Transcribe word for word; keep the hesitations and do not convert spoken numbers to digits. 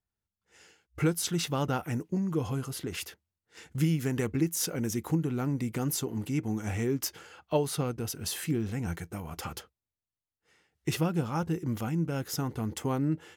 Plötzlich war da ein ungeheures Licht, wie wenn der Blitz eine Sekunde lang die ganze Umgebung erhellt, außer dass es viel länger gedauert hat. Ich war gerade im Weinberg Saint-Antoine,